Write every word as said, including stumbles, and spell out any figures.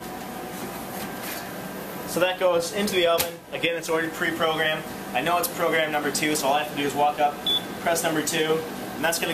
So that goes into the oven. Again, it's already pre-programmed. I know it's program number two, so all I have to do is walk up, press number two, and that's going to